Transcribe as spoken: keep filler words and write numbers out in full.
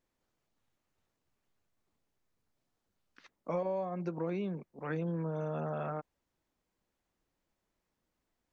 اه، عند ابراهيم ابراهيم آه